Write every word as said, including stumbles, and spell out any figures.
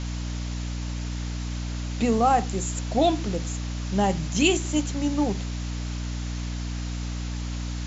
Пилатес комплекс на десять минут.